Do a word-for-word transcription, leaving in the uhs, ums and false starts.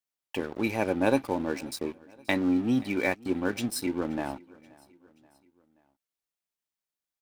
Doctor, we have a medical emergency, and we need you at the emergency room now.